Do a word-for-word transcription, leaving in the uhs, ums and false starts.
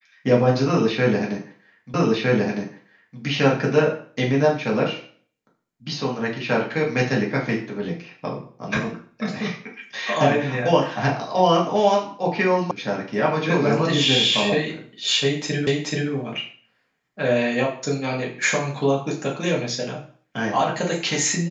Yabancıda da şöyle hani da da şöyle hani bir şarkıda Eminem çalar. Bir sonraki şarkı Metallica Fade to Black falan. Anladın mı? Yani hani Aynen o ya. an o an o an okey olmuş şarkıya ama çoğu Ve bende zaman dinlerim falan böyle. şey şey tribi, şey tribi var. Ee, yaptığım yani şu an kulaklık takılıyor mesela. Aynen. Arkada kesin